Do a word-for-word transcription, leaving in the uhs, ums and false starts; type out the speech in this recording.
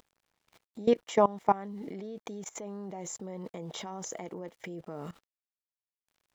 Yip Cheong Fun Lee Ti Seng Desmond and Charles Edward Faber